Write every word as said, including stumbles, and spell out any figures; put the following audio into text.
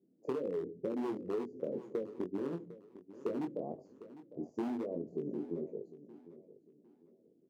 Today, Betty is voiced by Steph Goodman, Sam Fox, and Steve Robinson in commercials.